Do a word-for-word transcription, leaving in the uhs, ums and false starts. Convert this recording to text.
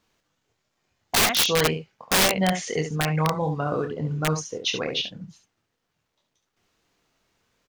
Actually, quietness is my normal mode in most situations.